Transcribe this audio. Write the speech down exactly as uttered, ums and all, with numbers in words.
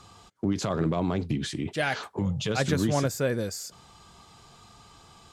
Who are we talking about? Mike Busey. Jack, who just I just recent- want to say this.